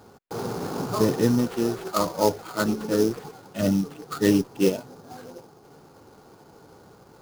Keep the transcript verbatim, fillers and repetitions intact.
The images are of hunters and prey deer.